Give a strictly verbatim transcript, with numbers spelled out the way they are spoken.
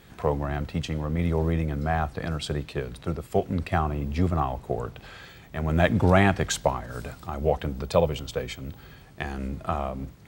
program teaching remedial reading and math to inner city kids through the Fulton County Juvenile Court. And when that grant expired, I walked into the television station and um,